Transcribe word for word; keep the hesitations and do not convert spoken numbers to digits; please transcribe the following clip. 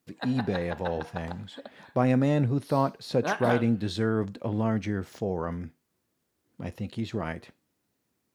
eBay of all things, by a man who thought such writing deserved a larger forum. I think he's right.